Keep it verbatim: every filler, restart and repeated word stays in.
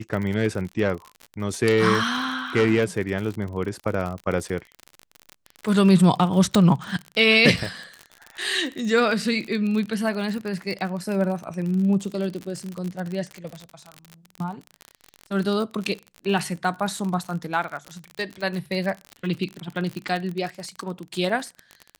el Camino de Santiago. No sé ah. qué días serían los mejores para, para hacerlo. Pues lo mismo, agosto no. Eh, yo soy muy pesada con eso, pero es que agosto de verdad hace mucho calor y te puedes encontrar días que lo vas a pasar muy mal. Sobre todo porque las etapas son bastante largas. O sea, tú te planifica, planifica, vas a planificar el viaje así como tú quieras,